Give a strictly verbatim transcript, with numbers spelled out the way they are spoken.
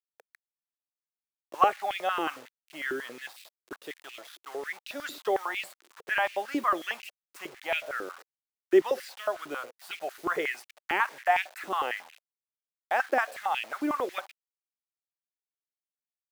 A lot going on here in this particular story. Two stories that I believe are linked together. They both start with a simple phrase, at that time. At that time. Now, we don't know what